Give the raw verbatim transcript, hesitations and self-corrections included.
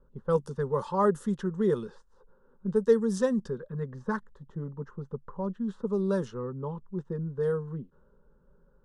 He felt that they were hard-featured realists, and that they resented an exactitude which was the produce of a leisure not within their reach.